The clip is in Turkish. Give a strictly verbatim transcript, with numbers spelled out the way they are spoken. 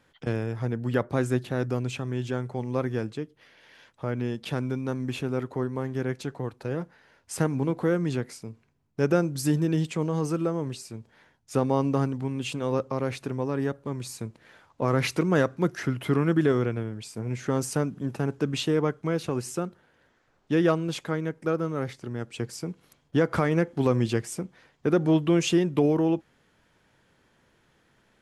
Ee, hani bu yapay zekaya danışamayacağın konular gelecek. Hani kendinden bir şeyler koyman gerekecek ortaya. Sen bunu koyamayacaksın. Neden? Zihnini hiç onu hazırlamamışsın. Zamanında hani bunun için ala- araştırmalar yapmamışsın. Araştırma yapma kültürünü bile öğrenememişsin. Hani şu an sen internette bir şeye bakmaya çalışsan ya yanlış kaynaklardan araştırma yapacaksın, ya kaynak bulamayacaksın, ya da bulduğun şeyin doğru olup